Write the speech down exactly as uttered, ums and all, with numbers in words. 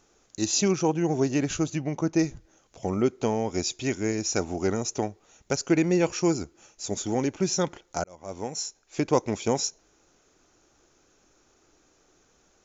Et si aujourd'hui on voyait les choses du bon côté? Prendre le temps, respirer, savourer l'instant. Parce que les meilleures choses sont souvent les plus simples. Alors avance, fais-toi confiance.